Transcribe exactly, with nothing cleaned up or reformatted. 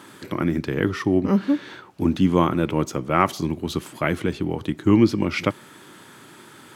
noch eine hinterhergeschoben. Mhm. Und die war an der Deutzer Werft, so eine große Freifläche, wo auch die Kirmes immer statt.